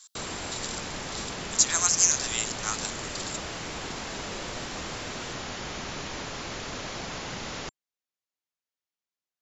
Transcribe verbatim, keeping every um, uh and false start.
У тебя мозги надо верить, надо.